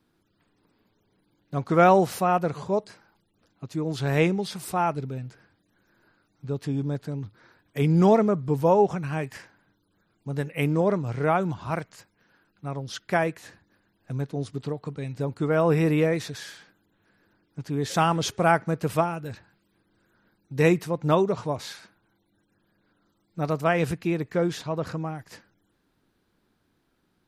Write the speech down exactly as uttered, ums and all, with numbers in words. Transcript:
Dank u wel, Vader God, dat u onze hemelse Vader bent. Dat u met een enorme bewogenheid, met een enorm ruim hart naar ons kijkt en met ons betrokken bent. Dank u wel, Heer Jezus, dat u weer samenspraak met de Vader. Deed wat nodig was. Nadat wij een verkeerde keus hadden gemaakt.